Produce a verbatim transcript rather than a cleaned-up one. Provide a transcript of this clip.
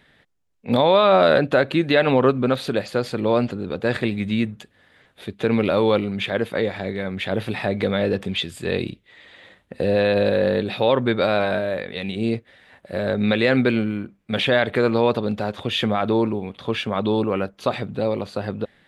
هو انت اكيد يعني مريت بنفس الاحساس، اللي هو انت تبقى داخل جديد في الترم الاول، مش عارف اي حاجه، مش عارف الحياه الجامعيه ده تمشي ازاي. آه، الحوار بيبقى يعني ايه، آه، مليان بالمشاعر كده، اللي هو طب انت هتخش مع دول وتخش مع دول، ولا تصاحب ده ولا تصاحب ده.